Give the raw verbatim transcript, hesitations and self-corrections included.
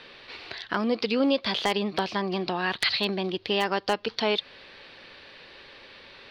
А өнөөдөр юуны талаар энэ долоо хоногийн дугаар гарах юм бэ гэдгээ яг одоо бид хоёр